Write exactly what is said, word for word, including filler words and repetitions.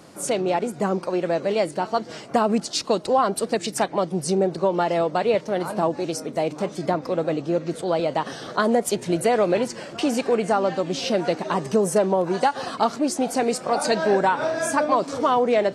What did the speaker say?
ცემი არის დამკვირვებელი, ეს გახლავთ დავით ჩქოტუა, ამ წუთებში საკმაოდ მძიმე მდგომარეობარი, ერთმანეთს დაუპირისპირდა ერთ-ერთი დამკვირვებელი გიორგი წულაია და ანა წითლიძე, რომელიც ფიზიკური ძალადობის შემდეგ ადგილზე მოვიდა. ხმის მიცემის პროცედურა საკმაოდ ხმაურიანად